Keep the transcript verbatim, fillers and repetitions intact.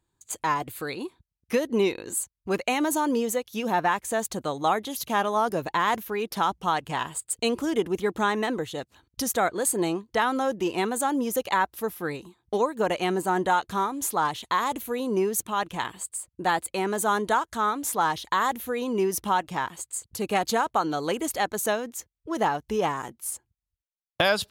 It's ad-free. Good news. With Amazon Music, you have access to the largest catalog of ad-free top podcasts included with your Prime membership. To start listening, download the Amazon Music app for free or go to amazon.com slash ad-free news podcasts. That's amazon.com slash ad-free news podcasts to catch up on the latest episodes without the ads. As